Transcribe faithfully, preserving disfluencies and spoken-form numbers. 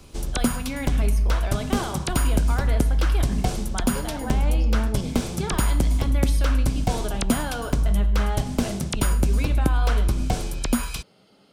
Like when you're in high school, they're like, oh, don't be an artist. Like you can't make money that way. Money. Yeah, and, and there's so many people that I know and have met and, you know, you read about and